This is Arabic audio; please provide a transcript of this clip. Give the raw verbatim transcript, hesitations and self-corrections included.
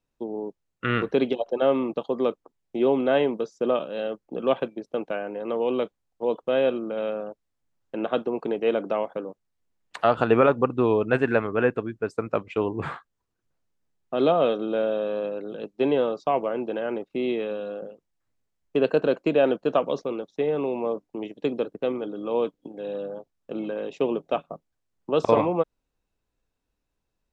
و... امم. وترجع تنام تاخد لك يوم نايم. بس لا يعني الواحد بيستمتع. يعني انا بقول لك هو كفايه ال- ان حد ممكن يدعي لك دعوه حلوه. اه خلي بالك برضو نازل لما بلاقي طبيب بستمتع بشغله. آه لا ال- ال- الدنيا صعبه عندنا. يعني في في دكاتره كتير يعني بتتعب اصلا نفسيا ومش بتقدر تكمل اللي هو ال- الشغل بتاعها. بس اه. عموما